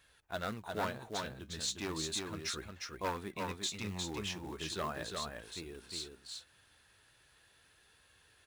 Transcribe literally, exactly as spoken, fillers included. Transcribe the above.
an unquiet and mysterious country of inextinguishable desires and fears.